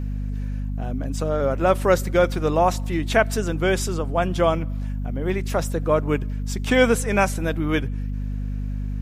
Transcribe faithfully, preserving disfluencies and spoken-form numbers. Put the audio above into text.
Um, and so I'd love for us to go through the last few chapters and verses of First John. Um, I really trust that God would secure this in us and that we would